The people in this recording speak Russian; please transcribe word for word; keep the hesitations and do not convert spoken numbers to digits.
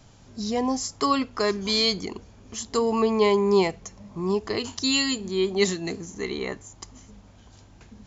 Я настолько беден, что у меня нет никаких денежных средств.